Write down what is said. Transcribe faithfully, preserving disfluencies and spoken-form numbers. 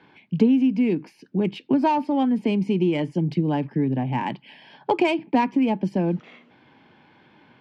Daisy Dukes, which was also on the same C D as some Two Live Crew that I had. Okay, back to the episode.